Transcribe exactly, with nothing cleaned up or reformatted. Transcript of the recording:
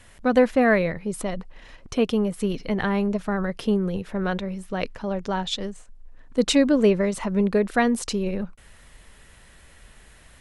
"Brother Farrier," he said, taking a seat and eyeing the farmer keenly from under his light-colored lashes, "the true believers have been good friends to you."